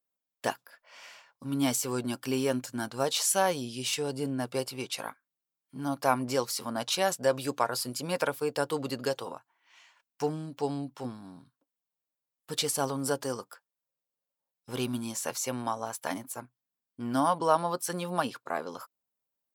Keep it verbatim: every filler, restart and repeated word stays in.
Так, у меня сегодня клиент на два часа и еще один на пять вечера. Но там дел всего на час, добью пару сантиметров, и тату будет готово. Пум-пум-пум. Почесал он затылок. Времени совсем мало останется. Но обламываться не в моих правилах.